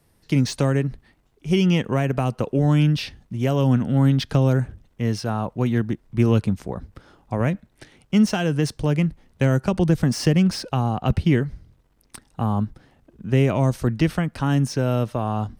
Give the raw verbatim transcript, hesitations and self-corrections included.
Getting started, hitting it right about the orange, the yellow and orange color is uh, what you'll be, be looking for. All right. Inside of this plugin, there are a couple different settings uh, up here. Um, they are for different kinds of uh,